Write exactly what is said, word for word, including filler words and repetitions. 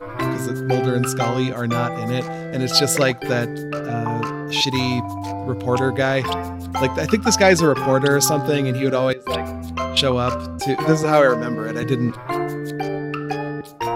because Mulder and Scully are not in it, and it's just like that uh, shitty reporter guy. Like, I think this guy's a reporter or something, and he would always like show up to. This is how I remember it. I didn't.